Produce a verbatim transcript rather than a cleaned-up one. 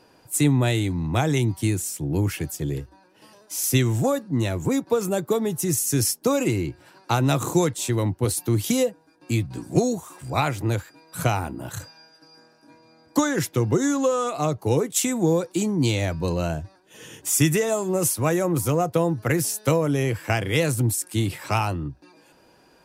Мои маленькие слушатели, сегодня вы познакомитесь с историей о находчивом пастухе и двух важных ханах. Кое-что было, а кое-чего и не было. Сидел на своем золотом престоле хорезмский хан.